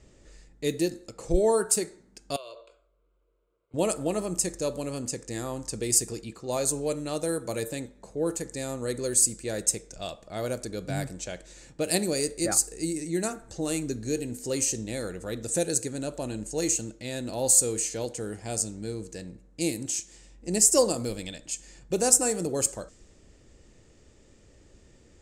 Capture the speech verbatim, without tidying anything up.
It did, a core ticked up. One, one of them ticked up, one of them ticked down to basically equalize with one another. But I think core ticked down, regular C P I ticked up. I would have to go back mm-hmm. and check. But anyway, it, it's yeah. you're not playing the good inflation narrative, right? The Fed has given up on inflation, and also shelter hasn't moved an inch, and it's still not moving an inch. But that's not even the worst part.